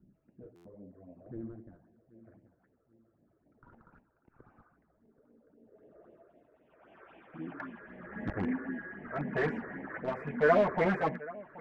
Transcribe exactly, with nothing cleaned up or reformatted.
terima kasih. Antes, la esperaba con esa